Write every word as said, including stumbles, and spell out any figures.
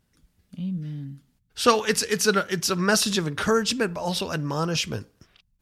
Amen. So it's it's a it's a message of encouragement, but also admonishment.